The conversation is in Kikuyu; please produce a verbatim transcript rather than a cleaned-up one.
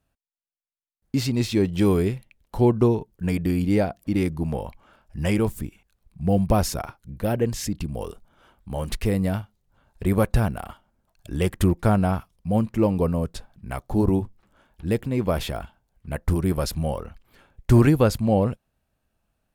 Ici nĩcio njũĩ kũndũ na indo iria irĩ ngumo: Nairobi, Mombasa, Garden City Mall, Mount Kenya, River Tana, Lake Turkana, Mount Longonot, Nakuru, Lake Naivasha na Two Rivers Mall. Two Rivers Mall